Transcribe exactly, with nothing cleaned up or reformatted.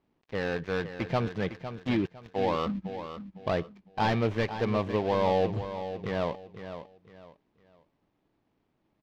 carriage, or it becomes an excuse for, like, I'm a victim of the world, you know,